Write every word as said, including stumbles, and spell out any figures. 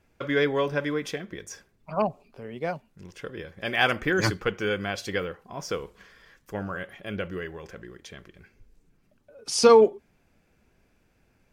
W A World Heavyweight Champions. Oh, there you go. A little trivia. And Adam Pearce, yeah. who put the match together, also former N W A World Heavyweight Champion. So